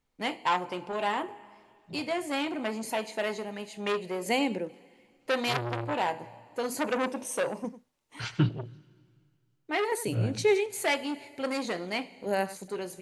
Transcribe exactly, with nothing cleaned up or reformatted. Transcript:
né, alta temporada, e dezembro, mas a gente sai de férias geralmente meio de dezembro, também é alta temporada. Então não sobra muita opção. Mas assim, a gente, a gente segue planejando, né, as futuras